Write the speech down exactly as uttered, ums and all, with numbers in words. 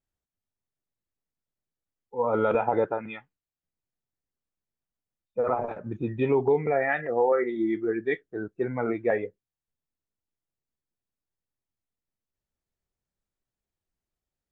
ولا ده حاجة تانية؟ شبه بتديله جملة يعني وهو يبريدكت الكلمة اللي جاية.